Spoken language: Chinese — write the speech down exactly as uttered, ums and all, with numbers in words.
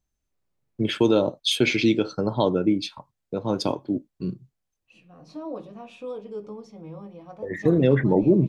你说的确实是一个很好的立场，很好的角度，嗯，是吧？虽然我觉得他说的这个东西没问题哈，他本身讲没有什么问这个观点，